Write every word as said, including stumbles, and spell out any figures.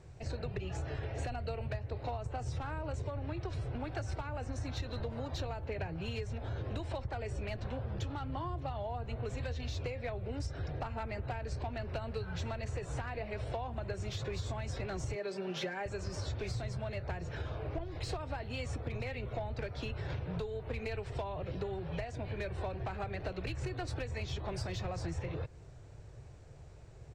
do B R I C S, senador Humberto Costa, as falas foram muito, muitas falas no sentido do multilateralismo, do fortalecimento do, de uma nova ordem. Inclusive a gente teve alguns parlamentares comentando de uma necessária reforma das instituições financeiras mundiais, das instituições monetárias. Como que o senhor avalia esse primeiro encontro aqui do primeiro fórum, do décimo primeiro Fórum Parlamentar do B R I C S e dos presidentes de comissões de relações exteriores?